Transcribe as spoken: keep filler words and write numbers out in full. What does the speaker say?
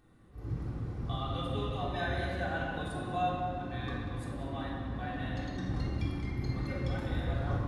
दोस्तों तो અમે આવીએ છીએ હાલ કોસંબા અને કોસંબામાં એક ભાઈને મતલબ માટે